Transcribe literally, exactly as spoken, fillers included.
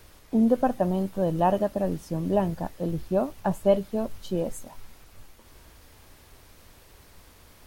Un departamento de larga tradición blanca eligió a Sergio Chiesa.